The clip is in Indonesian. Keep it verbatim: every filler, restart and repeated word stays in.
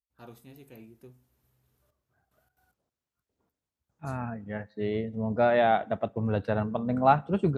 Harusnya sih kayak gitu. Ah, iya sih, semoga ya dapat pembelajaran penting lah. Terus juga